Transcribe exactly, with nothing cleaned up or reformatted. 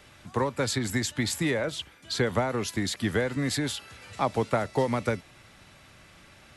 πρότασης δυσπιστίας σε βάρος της κυβέρνησης από τα κόμματα